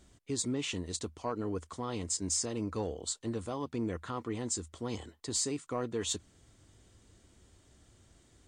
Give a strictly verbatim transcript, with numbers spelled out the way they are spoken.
His mission is to partner with clients in setting goals and developing their comprehensive plan to safeguard their success.